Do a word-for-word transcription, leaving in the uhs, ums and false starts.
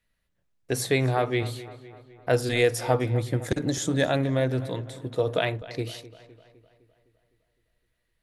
Deswegen habe ich, also jetzt habe ich mich im Fitnessstudio angemeldet und tu dort eigentlich